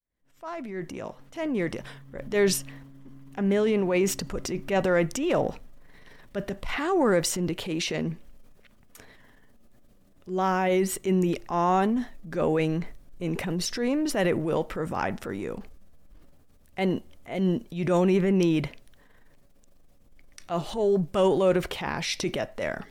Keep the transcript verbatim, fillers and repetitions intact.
Five-year deal, ten-year deal. There's a million ways to put together a deal. But the power of syndication lies in the ongoing income streams that it will provide for you. And and you don't even need a whole boatload of cash to get there.